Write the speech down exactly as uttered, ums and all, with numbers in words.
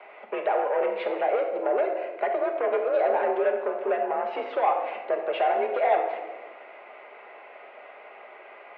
Diberitahu oleh Syamsul Rais di mana katanya program ini adalah anjuran kumpulan mahasiswa dan pensyarah U K M.